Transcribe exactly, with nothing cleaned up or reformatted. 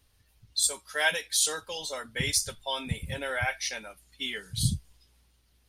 Socratic circles are based upon the interaction of peers.